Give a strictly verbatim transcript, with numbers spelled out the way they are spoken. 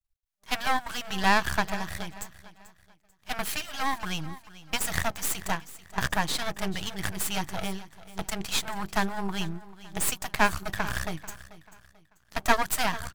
הם לא אומרים מילה אחת על החטא. הם אפילו לא אומרים איזה חטא עשית, אך כאשר אתם באים לכנסיית האל, אתם תשמעו אותנו אומרים, עשית כך וכך חטא. אתה רוצח,